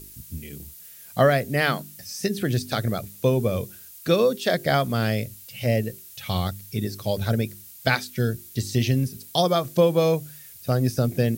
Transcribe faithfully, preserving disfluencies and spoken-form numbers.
new. All right, now, since we're just talking about Fobo, go check out my TED Talk. It is called How to Make Faster Decisions. It's all about Fobo, telling you something